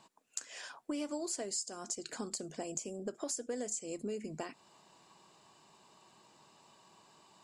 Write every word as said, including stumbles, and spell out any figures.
We have also started contemplating the possibility of moving back